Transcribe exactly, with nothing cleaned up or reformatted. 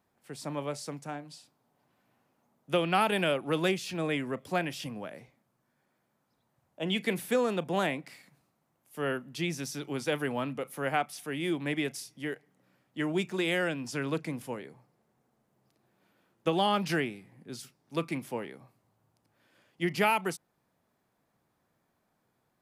for some of us sometimes, though not in a relationally replenishing way. And you can fill in the blank. For Jesus, it was everyone, but perhaps for you, maybe it's your, your weekly errands are looking for you. The laundry is looking for you. Your job